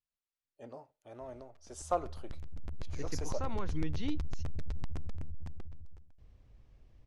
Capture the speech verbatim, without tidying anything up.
Et non, et non, et non. C'est ça le truc. Je te Et jure que c'est c'est pour ça. ça, moi, je me dis,